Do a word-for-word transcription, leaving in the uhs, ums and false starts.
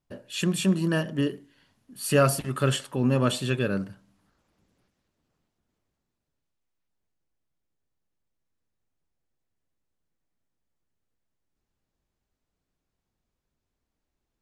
Şimdi şimdi yine bir siyasi bir karışıklık olmaya başlayacak herhalde.